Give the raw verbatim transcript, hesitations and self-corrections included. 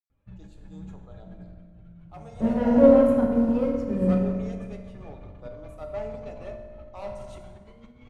geçirdiğin çok önemli. Ama yine de samimiyet mi? Samimiyet ve kim oldukları. Mesela ben yine de altı çift